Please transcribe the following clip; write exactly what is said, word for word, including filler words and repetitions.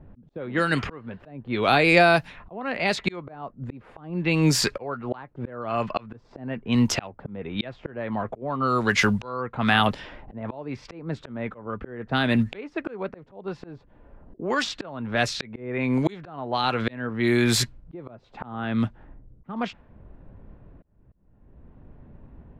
So you're an improvement. Thank you. I uh, I want to ask you about the findings or lack thereof of the Senate Intel Committee. Yesterday, Mark Warner, Richard Burr come out, and they have all these statements to make over a period of time. And basically what they've told us is, we're still investigating. We've done a lot of interviews. Give us time. How much